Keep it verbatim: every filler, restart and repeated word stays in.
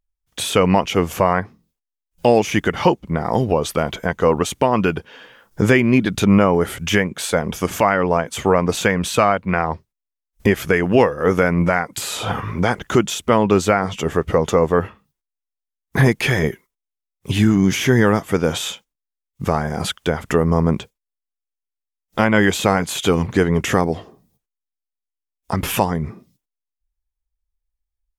so much of Vi. All she could hope now was that Echo responded. They needed to know if Jinx and the Firelights were on the same side now. If they were, then that... that could spell disaster for Piltover. "Hey, Kate, you sure you're up for this?" Vi asked after a moment. "I know your side's still giving you trouble." "I'm fine."